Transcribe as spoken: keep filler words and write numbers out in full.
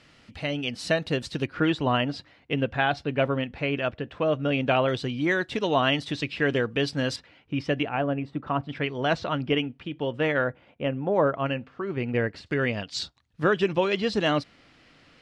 paying incentives to the cruise lines. In the past, the government paid up to twelve million dollars a year to the lines to secure their business. He said the island needs to concentrate less on getting people there and more on improving their experience. Virgin Voyages announced